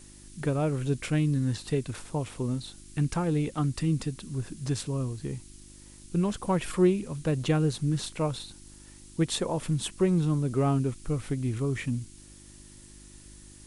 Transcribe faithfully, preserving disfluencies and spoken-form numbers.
got out of the train in a state of thoughtfulness, entirely untainted with disloyalty, but not quite free of that jealous mistrust which so often springs on the ground of perfect devotion.